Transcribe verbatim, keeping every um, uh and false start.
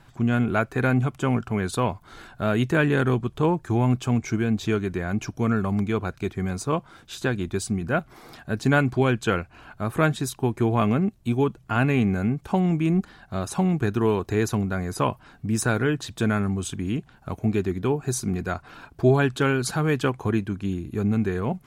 구 년 라테란 협정을 통해서 이탈리아로부터 교황청 주변 지역에 대한 주권을 넘겨받게 되면서 시작이 됐습니다. 지난 부활절 프란시스코 교황은 이곳 안에 있는 텅 빈 성 베드로 대성당에서 미사를 집전하는 모습이 공개되기도 했습니다. 부활절 사회적 거리두기였는데요.